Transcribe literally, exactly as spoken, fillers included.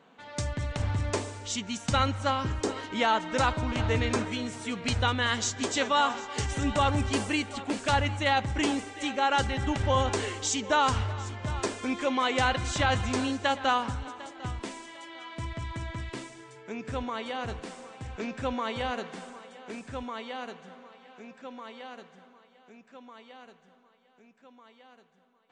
Și distanța e a dracului de neînvins, iubita mea, știi ceva? Sunt doar un chibrit cu care ți-ai aprins țigara de după. Și da, încă mai ard și azi în mintea ta. Încă mai ard, încă mai ard, încă mai ard, încă mai ard, încă mai ard, încă mai ard.